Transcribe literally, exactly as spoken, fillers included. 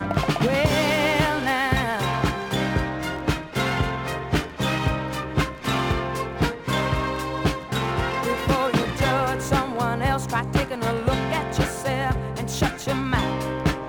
Well, now, before you judge someone else, try taking a look at yourself and shut your mouth.